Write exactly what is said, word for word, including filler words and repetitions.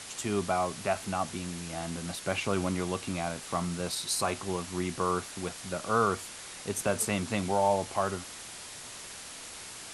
too about death not being the end, and especially when you're looking at it from this cycle of rebirth with the Earth, it's that same thing. We're all a part of